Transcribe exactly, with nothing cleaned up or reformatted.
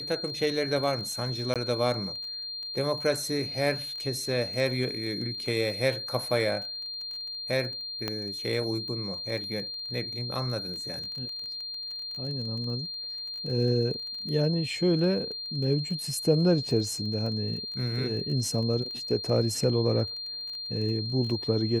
bir takım şeyleri de var mı? Sancıları da var mı? Demokrasi herkese, her ülkeye, her kafaya, her e, şeye uygun mu? Her ne bileyim anladınız yani. Evet, aynen anladım. Ee, yani şöyle mevcut sistemler içerisinde hani Hı hı. e, insanların işte tarihsel olarak e, buldukları